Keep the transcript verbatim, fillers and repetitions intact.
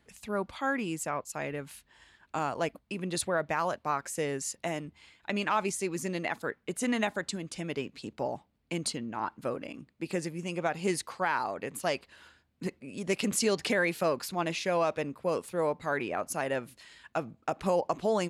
throw parties outside of uh, like even just where a ballot box is. And I mean, obviously it was in an effort. It's in an effort to intimidate people into not voting, because if you think about his crowd, it's like the, the concealed carry folks want to show up and quote throw a party outside of a, a, poll, a polling